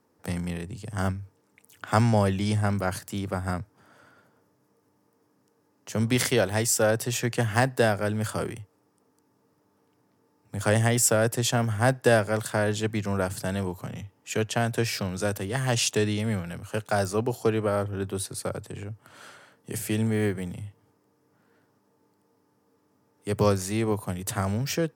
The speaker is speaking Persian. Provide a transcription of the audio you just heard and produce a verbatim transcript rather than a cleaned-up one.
بین میره دیگه، هم هم مالی هم وقتی و هم چون بی خیال هشت ساعتشو که حداقل میخوابی، میخوای هشت ساعتش هم حداقل خرج بیرون رفتنه بکنی، شاید چند تا شانزده تا یه هشت تا دیگه میمونه، میخوای غذا بخوری به هر حال دو سه ساعتشو، یه فیلمی ببینی، یه بازی بکنی، تموم شد